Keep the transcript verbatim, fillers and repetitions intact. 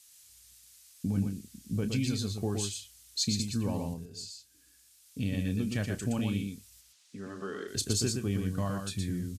When, but Jesus, of course, sees through all of this. And in Luke chapter twenty, you remember specifically in regard to